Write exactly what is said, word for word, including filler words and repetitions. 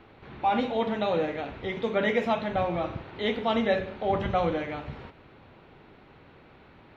पानी और ठंडा हो जाएगा। एक तो गड़े के साथ ठंडा होगा, एक पानी और ठंडा हो जाएगा।